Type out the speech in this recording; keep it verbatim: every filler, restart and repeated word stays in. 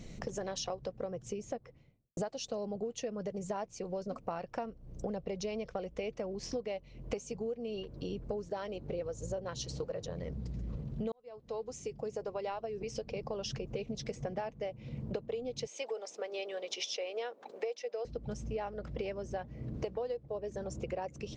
za naš Autopromet Sisak zato što omogućuje modernizaciju voznog parka, unapređenje kvalitete usluge te sigurniji i pouzdaniji prijevoz za naše sugrađane. Novi autobusi koji zadovoljavaju visoke ekološke i tehničke standarde doprinijet će sigurno smanjenju onečišćenja, većoj dostupnosti javnog prijevoza te boljoj povezanosti gradskih